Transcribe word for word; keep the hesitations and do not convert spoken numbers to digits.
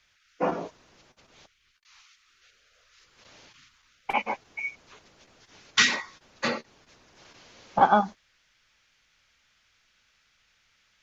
Heeh.